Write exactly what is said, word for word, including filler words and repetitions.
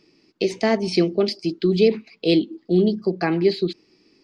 Esta adición constituye el único cambio sustancial